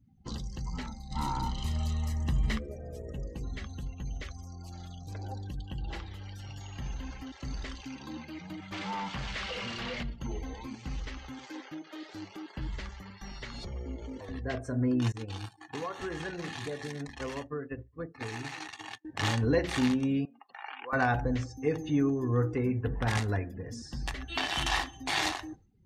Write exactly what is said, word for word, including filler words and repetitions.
That's amazing. The water isn't getting evaporated quickly. And let's see what happens if you rotate the pan like this.